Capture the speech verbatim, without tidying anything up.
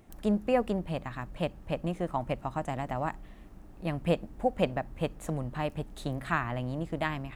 กินเปรี้ยวกินเผ็ดอะค่ะเผ็ดเผ็ดนี่คือของเผ็ดพอเข้าใจแล้วแต่ว่าอย่างเผ็ดพวกเผ็ดแบบเผ็ดสมุนไพรเผ็ดขิงข่าอะไรอย่างนี้นี่คือได้ไหมคะ